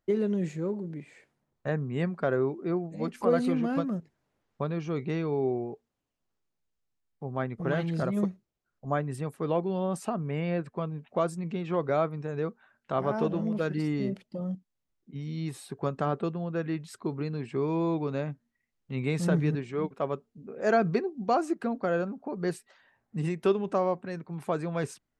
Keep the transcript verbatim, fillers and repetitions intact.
Ele é no jogo, bicho. É mesmo, cara. Eu, eu vou É te falar coisa que eu, jo- demais, quando, mano. quando eu joguei o, o O Minecraft, cara, foi, Minezinho. o Minezinho foi logo no lançamento, quando quase ninguém jogava, entendeu? Tava todo Caramba, mundo faz ali. tempo, então. Isso, quando tava todo mundo ali descobrindo o jogo, né? Ninguém sabia Uhum. do jogo, tava. Era bem no basicão, cara, era no começo. E todo mundo tava aprendendo como fazer uma espada.